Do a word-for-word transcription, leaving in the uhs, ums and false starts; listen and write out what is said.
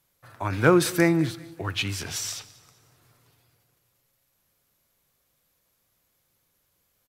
on those things or Jesus?